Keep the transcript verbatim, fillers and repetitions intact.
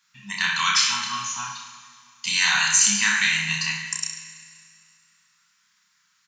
mit der Deutschlandrundfahrt, die er als Sieger beendete.